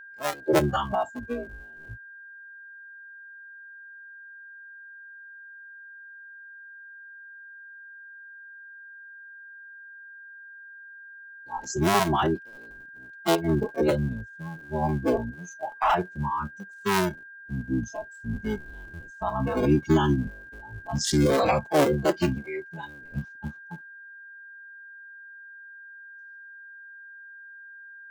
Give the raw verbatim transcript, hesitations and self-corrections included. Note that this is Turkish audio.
durumdan bahsediyorum. İşte normal evinde uyanıyorsun, zombi olmuş, o item'ı artık sen bulacaksın diye yani sana böyle yüklenmiyor. Yani aşırı olarak oyundaki gibi yüklenmiyor.